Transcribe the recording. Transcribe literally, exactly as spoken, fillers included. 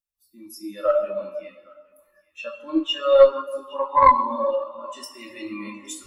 Sfinții Ierarhi de Mântie. Și atunci să promovăm aceste evenimente și să